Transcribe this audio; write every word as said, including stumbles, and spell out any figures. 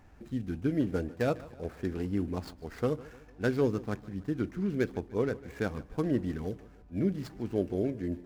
de deux mille vingt-quatre, en février ou mars prochain, l'agence d'attractivité de Toulouse Métropole a pu faire un premier bilan. Nous disposons donc d'une